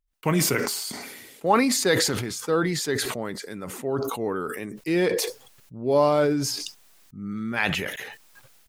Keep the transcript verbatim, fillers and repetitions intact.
twenty-six. twenty-six of his thirty-six points in the fourth quarter, and it was magic.